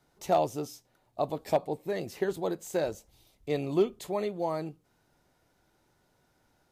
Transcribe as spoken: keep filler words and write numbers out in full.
tells us of a couple things. Here's what it says in Luke twenty-one,